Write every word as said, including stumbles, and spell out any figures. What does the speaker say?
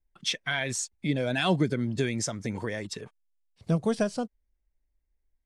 much as, you know, an algorithm doing something creative. Now, of course, that's not